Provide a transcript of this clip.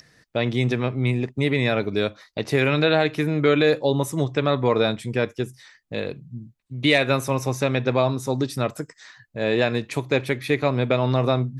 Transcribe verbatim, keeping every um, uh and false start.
Ben giyince millet niye beni yargılıyor? Ya çevremde de herkesin böyle olması muhtemel bu arada yani çünkü herkes e, bir yerden sonra sosyal medya bağımlısı olduğu için artık e, yani çok da yapacak bir şey kalmıyor. Ben onlardan